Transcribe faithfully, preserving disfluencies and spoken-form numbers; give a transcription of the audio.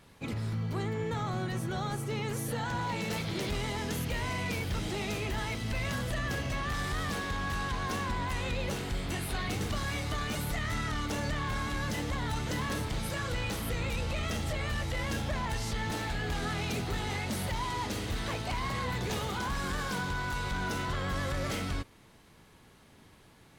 When all is lost inside, I can't escape the pain I feel tonight. As I find myself alone and helpless, slowly sinking to depression. Like quicksand, I can't go on.